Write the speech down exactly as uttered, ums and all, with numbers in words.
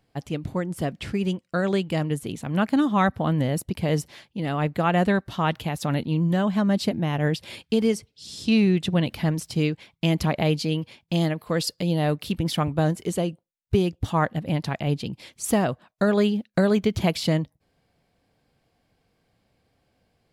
at the importance of treating early gum disease. I'm not going to harp on this because, you know, I've got other podcasts on it. You know how much it matters. It is huge when it comes to anti-aging. And of course, you know, keeping strong bones is a big part of anti-aging. So early, early detection,